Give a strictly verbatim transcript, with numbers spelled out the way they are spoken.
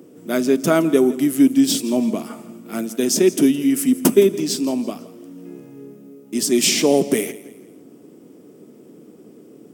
There's a time they will give you this number, and they say to you, if you pray this number, it's a sure bet.